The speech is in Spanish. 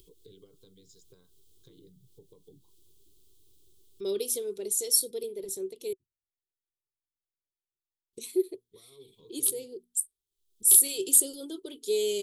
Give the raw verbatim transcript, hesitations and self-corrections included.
el V A R también se está cayendo poco a poco. Mauricio, me parece súper interesante que... Wow, y okay. seg- sí, y segundo porque